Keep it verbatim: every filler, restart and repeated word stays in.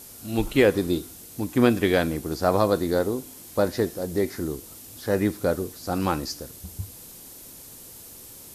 ముఖ్య అతిథి ముఖ్యమంత్రి గారిని ఇప్పుడు సభాపతి గారు పరిషత్ అధ్యక్షులు షరీఫ్ గారు సన్మానిస్తారు.